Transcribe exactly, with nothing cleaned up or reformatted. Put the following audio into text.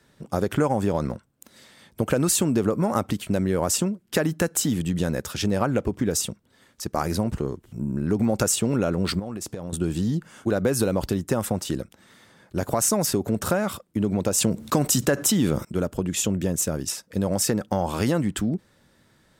avec leur environnement. Donc la notion de développement implique une amélioration qualitative du bien-être général de la population. C'est par exemple l'augmentation, l'allongement de l'espérance de vie ou la baisse de la mortalité infantile. La croissance est au contraire une augmentation quantitative de la production de biens et de services et ne renseigne en rien du tout